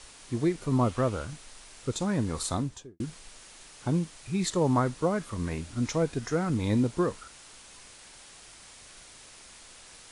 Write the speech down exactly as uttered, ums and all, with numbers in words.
You weep for my brother, but I am your son too, and he stole my bride from me and tried to drown me in the brook.